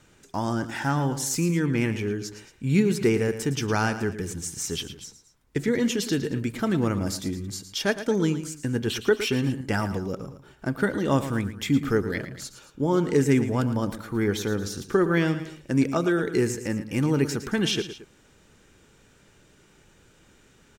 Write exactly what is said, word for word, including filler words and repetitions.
on how senior managers use data to drive their business decisions. If you're interested in becoming one of my students, check the links in the description down below. I'm currently offering two programs. One is a one-month career services program, and the other is an analytics apprenticeship